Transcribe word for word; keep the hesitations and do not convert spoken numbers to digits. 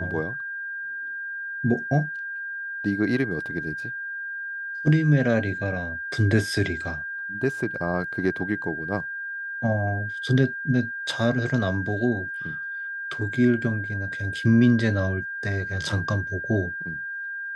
뭐야? 뭐, 어? 리그 이름이 어떻게 되지? 프리메라 리가랑 분데스리가. 분데스 아 그게 독일 거구나. 어, 근데, 근데 잘은 안 보고, 음, 독일 경기는 그냥 김민재 나올 때 그냥 음, 잠깐 보고, 음.